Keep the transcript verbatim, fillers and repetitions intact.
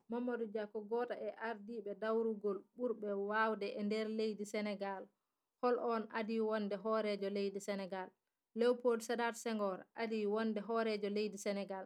Mamadou Dia ko goto e ardiɓe dawrugol ɓurɓe wawde e nder leydi Sénégal. Hol on adi wonde hoorejo leydi Sénégal? Léopold Sédar Senghor adi wonde hoorejo leydi Sénégal.